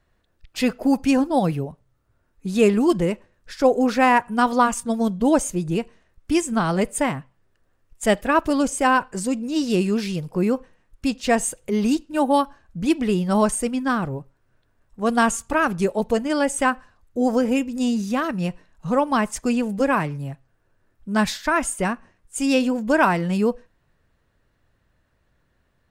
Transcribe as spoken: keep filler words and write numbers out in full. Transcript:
чи купі гною. Є люди, що уже на власному досвіді пізнали це. Це трапилося з однією жінкою під час літнього біблійного семінару. Вона справді опинилася у вигрібній ямі громадської вбиральні. На щастя, цією вбиральнею